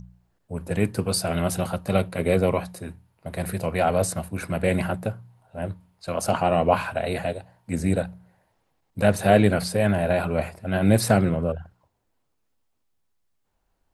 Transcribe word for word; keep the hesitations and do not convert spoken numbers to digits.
وابتديت تبص يعني مثلا خدت لك اجازه ورحت مكان فيه طبيعه بس ما فيهوش مباني حتى، تمام، سواء صحراء بحر اي حاجه جزيره، ده بيتهيألي نفسيا هيريح الواحد. انا نفسي اعمل الموضوع ده.